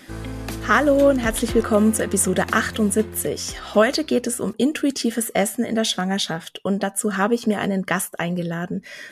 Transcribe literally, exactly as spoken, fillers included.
Hallo und herzlich willkommen zur Episode achtundsiebzig. Heute geht es um intuitives Essen in der Schwangerschaft und dazu habe ich mir einen Gast eingeladen.